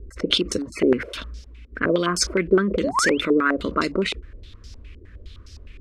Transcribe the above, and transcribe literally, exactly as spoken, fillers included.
To keep them safe, I will ask for Duncan's safe arrival by Bush.